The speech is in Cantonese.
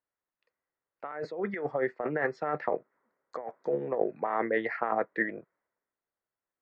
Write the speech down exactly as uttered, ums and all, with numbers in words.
大嫂要去粉嶺沙頭角公路馬尾下段